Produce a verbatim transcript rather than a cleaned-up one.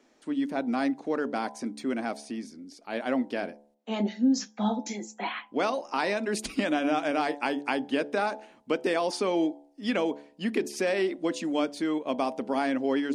where you've had nine quarterbacks in two and a half seasons. I, I don't get it. And whose fault is that? Well, I understand, and, I, and I, I, I get that, but they also, you know, you could say what you want to about the Brian Hoyers